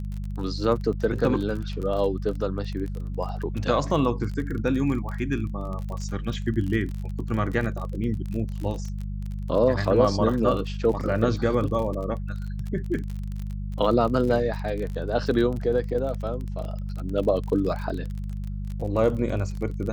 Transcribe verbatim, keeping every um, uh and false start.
بالضبط، أنت وبتركب ل اللانش بقى وتفضل ماشي بيه في البحر أنت وبتاع. أصلًا لو تفتكر ده اليوم الوحيد اللي ما ما سهرناش فيه بالليل، من كتر ما رجعنا تعبانين بنموت خلاص. آه، يعني إحنا ما خلاص ما رُحنا نمنا ما شكرًا طلعناش كده. جبل بقى ولا رُحنا ولا عملنا أي حاجة، كان آخر يوم كده، كده فاهم، فخدناه بقى كُلّه رحلات. والله يا ابني أنا سافرت دهب